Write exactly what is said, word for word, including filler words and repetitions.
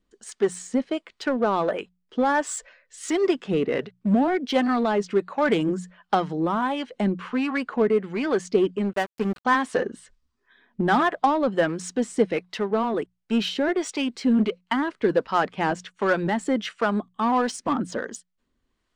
specific to Raleigh, plus syndicated, more generalized recordings of live and pre-recorded real estate investing classes. Not all of them specific to Raleigh. Be sure to stay tuned after the podcast for a message from our sponsors.